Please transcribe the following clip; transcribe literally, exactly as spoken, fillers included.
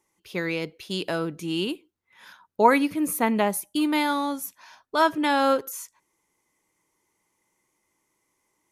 period P O D, or you can send us emails, love notes,